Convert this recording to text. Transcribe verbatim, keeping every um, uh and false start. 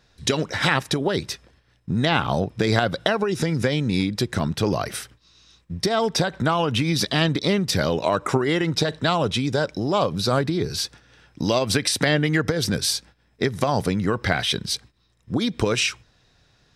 don't have to wait. Now they have everything they need to come to life. Dell Technologies and Intel are creating technology that loves ideas, loves expanding your business, evolving your passions. We push,